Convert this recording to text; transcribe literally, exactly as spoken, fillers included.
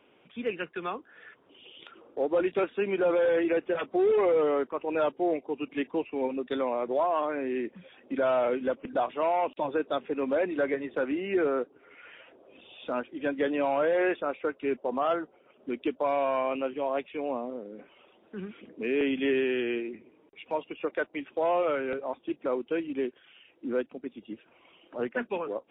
Qui exactement? Oh bah l'Italstream, il avait, il a été à Pau. Euh, quand on est à Pau, on court toutes les courses où on était à droit. Hein, et il a, il a pris de l'argent sans être un phénomène. Il a gagné sa vie. Euh, c'est un, il vient de gagner en haie. C'est un cheval qui est pas mal, mais qui est pas un avion en réaction. Hein. Mm-hmm. Mais il est, je pense que sur quatre mille francs, en style à Hauteuil, il est, il va être compétitif. Avec un pour,